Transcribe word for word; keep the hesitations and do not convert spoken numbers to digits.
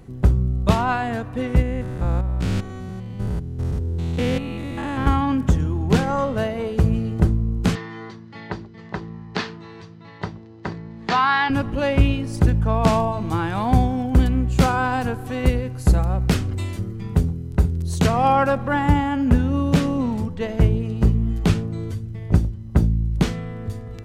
Buy a pickup down to L A. Find a place to call my own and try to fix up. Start a brand new day.